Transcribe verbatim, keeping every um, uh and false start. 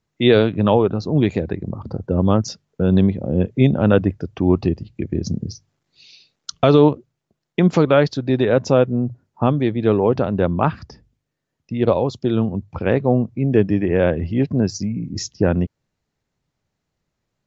eher genau das Umgekehrte gemacht hat damals, äh, nämlich in einer Diktatur tätig gewesen ist. Also im Vergleich zu D D R-Zeiten haben wir wieder Leute an der Macht, die ihre Ausbildung und Prägung in der D D R erhielten. Sie ist ja nicht